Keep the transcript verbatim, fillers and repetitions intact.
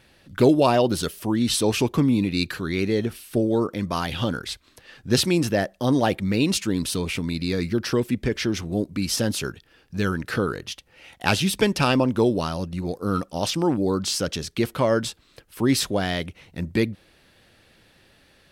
Go Wild is a free social community created for and by hunters. This means that unlike mainstream social media, your trophy pictures won't be censored. They're encouraged. As you spend time on Go Wild, you will earn awesome rewards such as gift cards, free swag, and big